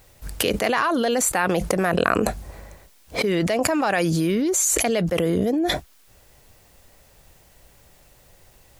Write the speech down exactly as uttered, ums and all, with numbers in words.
eller alldeles där mittemellan. Huden kan vara ljus eller brun.